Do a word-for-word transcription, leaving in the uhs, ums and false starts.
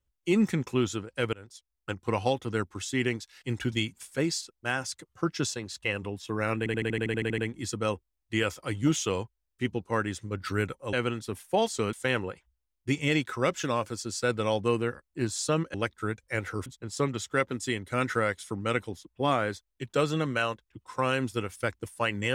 inconclusive evidence and put a halt to their proceedings into the face mask purchasing scandal surrounding Isabel Díaz Ayuso, People Party's Madrid evidence of falsehood family. The Anti-Corruption Office has said that although there is some electorate and her and some discrepancy in contracts for medical supplies, it doesn't amount to crimes that affect the financial